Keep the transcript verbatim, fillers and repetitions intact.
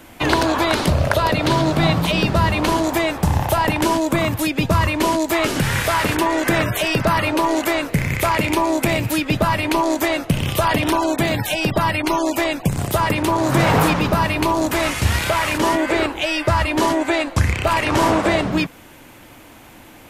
Moving, body moving, everybody moving, body moving, we be body moving, body moving, everybody moving, body moving, we be body moving, body moving, everybody moving, body moving, we be body moving, body moving, everybody moving, body moving, we